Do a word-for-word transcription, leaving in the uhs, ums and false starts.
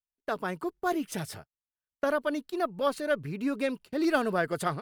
तपाईँको परीक्षा छ तर पनि किन बसेर भिडियो गेम खेलिरहनु भएको छ हँ?